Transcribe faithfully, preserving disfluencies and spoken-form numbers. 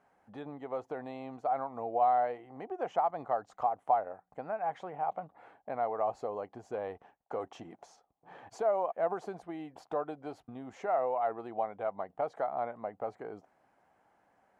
didn't give us their names. I don't know why. Maybe their shopping carts caught fire. Can that actually happen? And I would also like to say, go Chiefs. So ever since we started this new show, I really wanted to have Mike Pesca on it. Mike Pesca is